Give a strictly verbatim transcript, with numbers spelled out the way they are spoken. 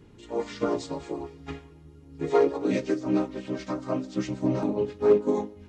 Ist auch stolz davor. Wir wollen aber jetzt jetzt noch nach dem Stadtkampf zwischen Funder und Pankow